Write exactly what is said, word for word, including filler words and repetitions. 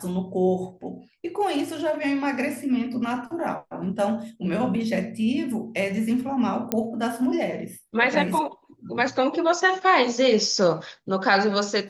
no corpo, e com isso já vem o emagrecimento natural. Então, o meu objetivo é desinflamar o corpo das mulheres. Mas, é É isso. com... Mas como que você faz isso? No caso, você